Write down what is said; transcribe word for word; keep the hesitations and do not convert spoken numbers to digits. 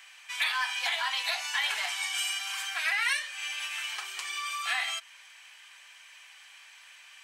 Uh, yeah, I need it. I need it. Alright.